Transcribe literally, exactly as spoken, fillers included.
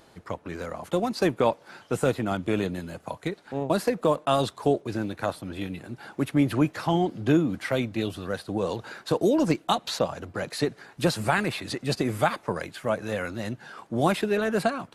properly thereafter. Once they've got the thirty-nine billion in their pocket, mm. once they've got us caught within the customs union, which means we can't do trade deals with the rest of the world, so all of the upside of Brexit just vanishes, it just evaporates right there and then, why should they let us out?